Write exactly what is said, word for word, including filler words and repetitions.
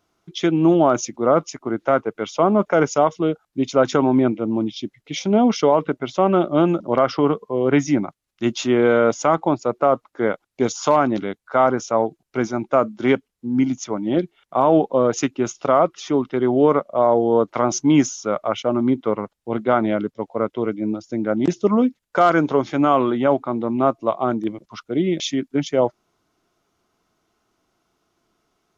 ce nu a asigurat securitatea persoană care se află, deci la acel moment în municipiul Chișinău și o altă persoană în orașul Rezina. Deci s-a constatat că persoanele care s-au prezentat drept miliționieri au uh, sequestrat și ulterior au transmis așa numitor organe ale procuraturii din stânga Nistrului, care într-un final i-au condamnat la ani de pușcărie și dânsii au